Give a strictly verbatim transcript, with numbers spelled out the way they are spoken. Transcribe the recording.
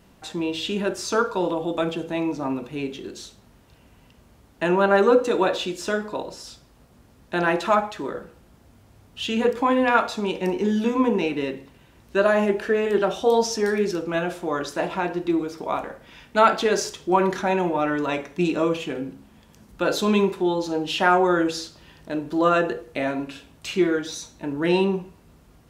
to me, she had circled a whole bunch of things on the pages. And when I looked at what she'd circles, and I talked to her, she had pointed out to me and illuminated that I had created a whole series of metaphors that had to do with water. Not just one kind of water like the ocean, but swimming pools and showers and blood and tears and rain